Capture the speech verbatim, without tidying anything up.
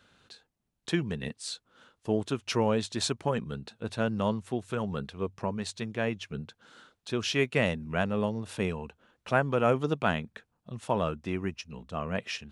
Two minutes. Thought of Troy's disappointment at her non-fulfillment of a promised engagement, till she again ran along the field, clambered over the bank, and followed the original direction.